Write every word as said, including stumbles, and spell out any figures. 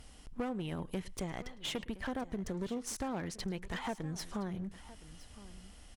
Romeo, if dead, should be cut up into little stars to make the heavens fine.